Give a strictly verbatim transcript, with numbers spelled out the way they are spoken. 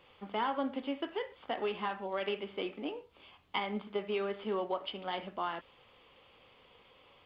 one thousand participants that we have already this evening, and the viewers who are watching later by